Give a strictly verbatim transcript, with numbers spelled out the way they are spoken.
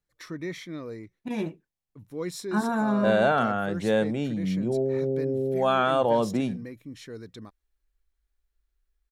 traditionally, voices of diverse traditions have been very invested in making sure that democracy